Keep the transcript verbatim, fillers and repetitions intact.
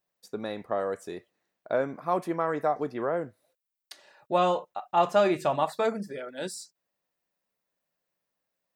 the main priority. Um, how do you marry that with your own? Well, I'll tell you, Tom, I've spoken to the owners.